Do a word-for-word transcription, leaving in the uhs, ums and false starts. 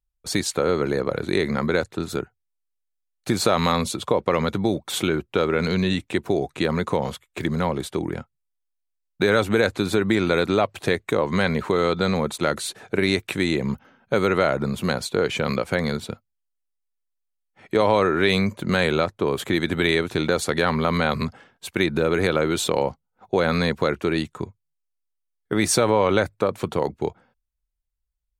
sista överlevares egna berättelser. Tillsammans skapar de ett bokslut över en unik epok i amerikansk kriminalhistoria. Deras berättelser bildar ett lapptäcke av människoöden och ett slags rekviem över världens mest ökända fängelse. Jag har ringt, mejlat och skrivit brev till dessa gamla män spridda över hela U S A och en i Puerto Rico. Vissa var lätta att få tag på.